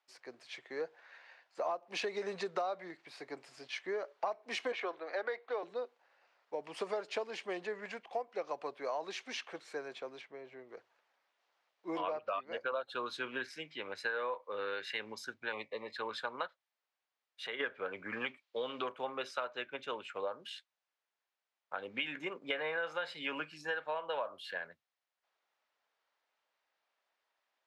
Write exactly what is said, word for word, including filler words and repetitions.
sıkıntı çıkıyor. altmışa gelince daha büyük bir sıkıntısı çıkıyor. altmış beş oldum, emekli oldu. Bu sefer çalışmayınca vücut komple kapatıyor. Alışmış kırk sene çalışmaya çünkü. Irgat Abi daha gibi. Ne kadar çalışabilirsin ki? Mesela o şey Mısır piramitlerinde çalışanlar şey yapıyor. Hani günlük on dört on beş saate yakın çalışıyorlarmış. Hani bildiğin gene en azından şey yıllık izinleri falan da varmış yani.